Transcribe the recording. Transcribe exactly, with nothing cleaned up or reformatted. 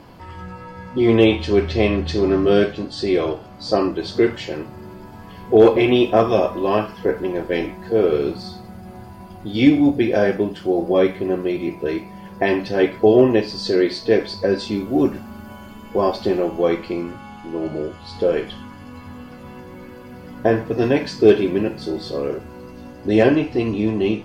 you need to attend to an emergency of some description, or any other life-threatening event occurs, you will be able to awaken immediately and take all necessary steps as you would whilst in a waking, normal state. And for the next thirty minutes or so, the only thing you need